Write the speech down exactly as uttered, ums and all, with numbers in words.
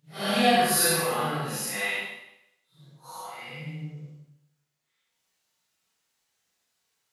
何やってそういうのがあるんですね。